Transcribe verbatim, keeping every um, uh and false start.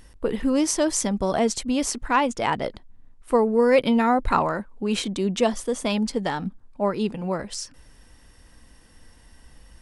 But who is so simple as to be surprised at it? For were it in our power, we should do just the same to them, or even worse.